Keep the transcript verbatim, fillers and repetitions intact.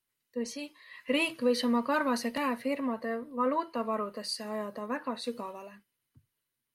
Tõsi, riik võis oma karvase käe firmade valuutavarudesse ajada väga sügavale.